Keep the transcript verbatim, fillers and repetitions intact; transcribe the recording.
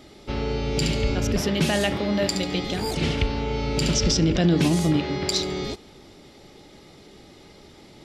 Parce que ce n'est pas La Courneuve mais Pékin. Parce que ce n'est pas novembre mais août.